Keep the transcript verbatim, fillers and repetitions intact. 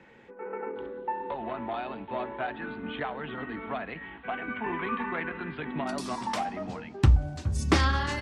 One mile in fog patches and showers early Friday, but improving to greater than six miles on Friday morning.